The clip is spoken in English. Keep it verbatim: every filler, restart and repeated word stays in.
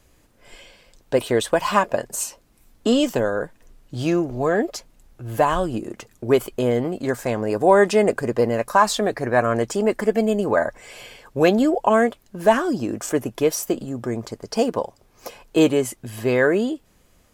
But here's what happens. Either you weren't valued within your family of origin. It could have been in a classroom. It could have been on a team. It could have been anywhere. When you aren't valued for the gifts that you bring to the table, it is very